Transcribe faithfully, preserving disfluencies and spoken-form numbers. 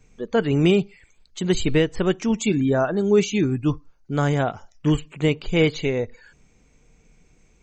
Ta ringmi chinda shibe tseba chuchi liya ane ngwe shi yudu naya dus tune keche